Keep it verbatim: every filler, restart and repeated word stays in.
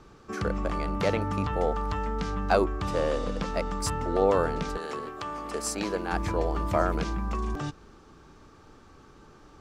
tripping and getting people out to explore and to, to see the natural environment.